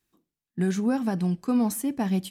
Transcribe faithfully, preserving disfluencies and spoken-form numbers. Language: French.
Le joueur va donc commencer par étudier